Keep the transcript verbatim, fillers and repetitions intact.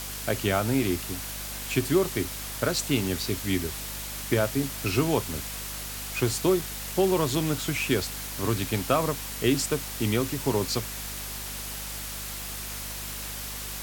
океаны и реки. Четвертый – растения всех видов. Пятый – животных. Шестой – полуразумных существ, вроде кентавров, эйстов и мелких уродцев.